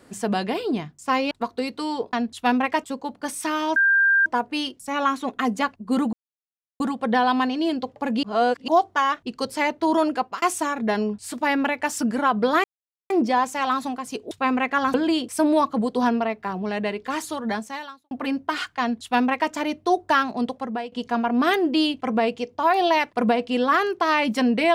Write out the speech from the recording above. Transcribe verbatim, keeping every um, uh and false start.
sebagainya. Saya waktu itu kan supaya mereka cukup kesal, tapi saya langsung ajak guru guru pedalaman ini untuk pergi ke kota, ikut saya turun ke pasar, dan supaya mereka segera belanja, saya langsung kasih supaya mereka langsung beli semua kebutuhan mereka, mulai dari kasur, dan saya langsung perintahkan supaya mereka cari tukang untuk perbaiki kamar mandi, perbaiki toilet, perbaiki lantai, jendela,